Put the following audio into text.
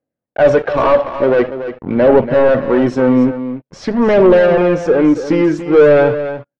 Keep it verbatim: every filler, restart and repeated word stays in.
As a cop, for like no apparent reason, Superman learns and sees the